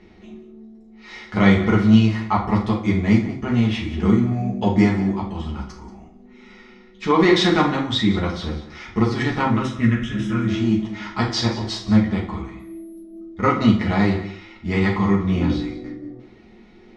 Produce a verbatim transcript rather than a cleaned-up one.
Kraj prvních a proto i nejúplnějších dojmů, objevů a poznatků. Člověk se tam nemusí vracet, protože tam vlastně nepřestal žít, ať se odstne kdekoliv. Rodný kraj je jako rodný jazyk.